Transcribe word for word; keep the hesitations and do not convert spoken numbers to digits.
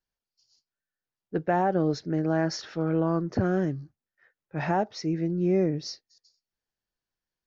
The battles may last for a long time, perhaps even years.